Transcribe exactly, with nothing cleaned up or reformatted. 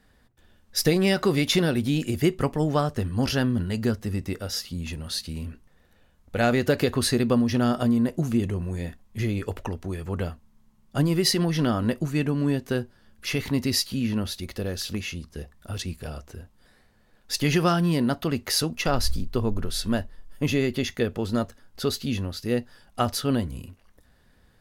Stejně jako většina lidí i vy proplouváte mořem negativity a stížností. Právě tak, jako si ryba možná ani neuvědomuje, že ji obklopuje voda. Ani vy si možná neuvědomujete všechny ty stížnosti, které slyšíte a říkáte. Stěžování je natolik součástí toho, kdo jsme, že je těžké poznat, co stížnost je a co není.